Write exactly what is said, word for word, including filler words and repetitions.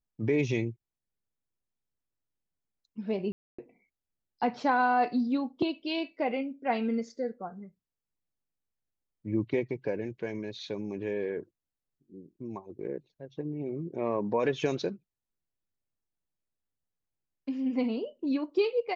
Beijing. Very. अच्छा, UK के current prime minister कौन है? यूके के करंट प्राइम मिनिस्टर मुझे मार्गरेट ऐसे नहीं, अ, बोरिस जॉनसन। नहीं, यूके की